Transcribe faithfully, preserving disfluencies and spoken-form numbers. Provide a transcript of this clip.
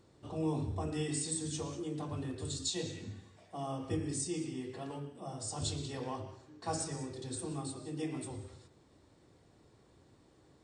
공어 반대 시수초 님타반에 도지치 아 뱀미시기 갈로 삽신계와 카세오들의 손나서 땡땡만조